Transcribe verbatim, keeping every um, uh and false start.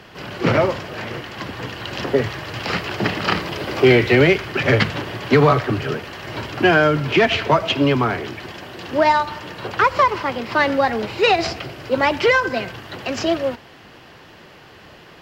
Well, here, Timmy. You're welcome, Timmy. Now, just what's in your mind? Well, I thought if I could find water with this, you might drill there and see if we'll...